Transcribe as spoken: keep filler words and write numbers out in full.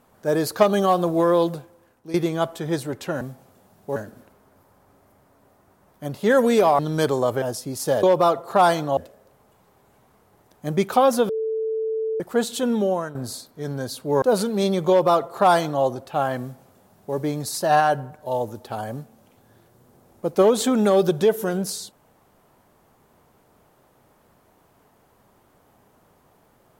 that is coming on the world leading up to his return. And here we are in the middle of it, as he said, go about crying all day. And because of the Christian mourns in this world, doesn't mean you go about crying all the time or being sad all the time. But those who know the difference